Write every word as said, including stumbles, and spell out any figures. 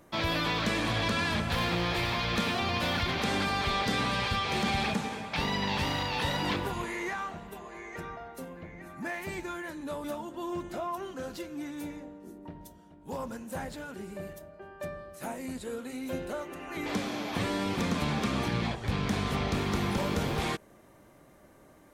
我们在这里，在这里等你。